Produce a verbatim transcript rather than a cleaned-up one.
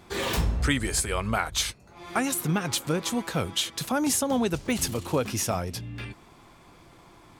Previously on Match. I asked the Match virtual coach to find me someone with a bit of a quirky side.